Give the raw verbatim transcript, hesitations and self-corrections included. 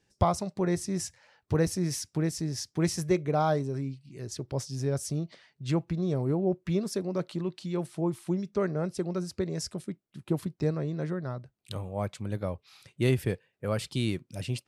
passam por esses, por esses, por esses, por esses degraus, aí, se eu posso dizer assim, de opinião. Eu opino segundo aquilo que eu fui, fui me tornando, segundo as experiências que eu fui, que eu fui tendo aí na jornada. Oh, ótimo, legal. E aí, Fê, eu acho que a gente